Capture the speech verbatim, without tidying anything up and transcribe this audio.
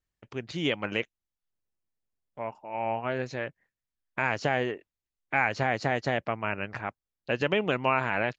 พื้นที่อะมันเล็กอ๋ออ๋อเขาจะใช้อ่าใช่อ่าใช่ใช่ใช่ประมาณนั้นครับแต่จะไม่เหมือนมออาหารแล้ว